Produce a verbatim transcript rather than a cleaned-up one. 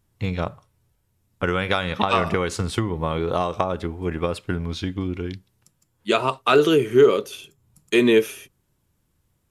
En gang. Og det var en gang i radioen, ja. Det var i sådan en supermarked og radio, hvor de bare spillede musik ud i dag. Jeg har aldrig hørt N F